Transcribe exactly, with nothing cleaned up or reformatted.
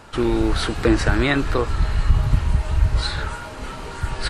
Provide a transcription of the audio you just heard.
su, su pensamiento,